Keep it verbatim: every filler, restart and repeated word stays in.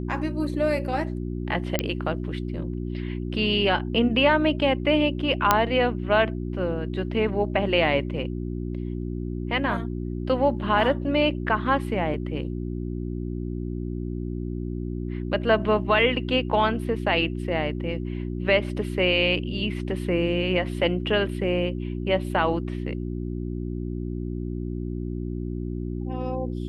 अभी पूछ लो एक और। अच्छा, एक और पूछती हूँ कि अ, इंडिया में कहते हैं कि आर्यवर्त जो थे वो पहले आए थे, है ना? हाँ। तो वो भारत हाँ। में कहाँ से आए थे? मतलब वर्ल्ड के कौन से साइड से आए थे? वेस्ट से, ईस्ट से, या सेंट्रल से, या साउथ से?